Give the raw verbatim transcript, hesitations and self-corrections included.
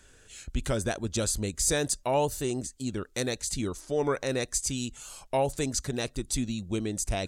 because that would just make sense. All things either N X T or former N X T, all things connected to the women's tag